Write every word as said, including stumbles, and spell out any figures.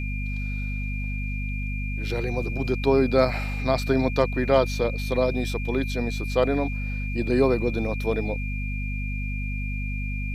Želimo da bude to i da nastavimo tako i rad sa saradnju i sa policijom i sa carinom i da i ove godine otvorimo